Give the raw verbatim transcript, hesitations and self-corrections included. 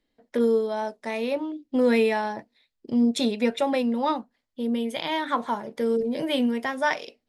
từ ờ, cái người ờ, ừm, chỉ việc cho mình đúng không? Thì mình sẽ học hỏi từ những gì người ta dạy.